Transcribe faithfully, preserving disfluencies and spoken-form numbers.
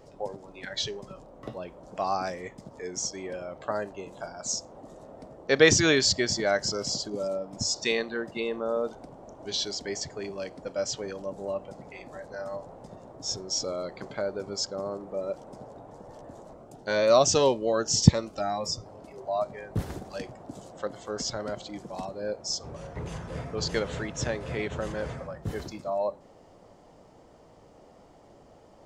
important one you actually want to like buy is the uh, Prime Game Pass. It basically just gives you access to um, standard game mode, which is basically like the best way to level up in the game right now, since uh, competitive is gone. But uh, it also awards ten thousand when you log in, like for the first time after you bought it. So like, you'll just get a free ten K from it for like fifty dollars.